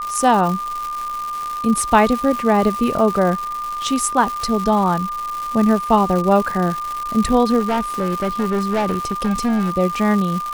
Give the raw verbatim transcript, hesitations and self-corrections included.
So, in spite of her dread of the ogre, she slept till dawn, when her father woke her and told her roughly that he was ready to continue their journey